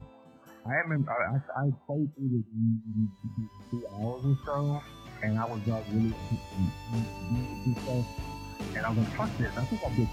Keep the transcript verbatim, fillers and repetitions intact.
I remember I, I played through this in two hours or so, and I was uh, really into stuff. And I was like, fuck this. I think I did